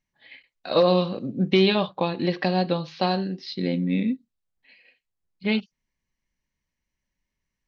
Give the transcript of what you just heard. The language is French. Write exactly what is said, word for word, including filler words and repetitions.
Oh, dehors, quoi. L'escalade en salle, sur les murs. J'ai-